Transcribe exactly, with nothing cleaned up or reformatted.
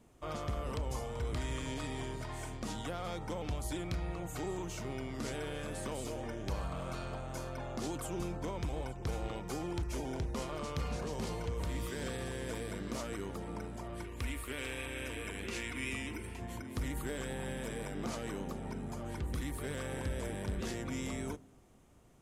Ìyá gbọ́mọ sínú fóṣù mẹ́sàn-án wá, ó tún gbọ́mọ pọ̀n bójú bá rọ̀. Fífẹ́ máyọ̀, fífẹ́ bèbí, fífẹ́ máyọ̀, fífẹ́ bèbí.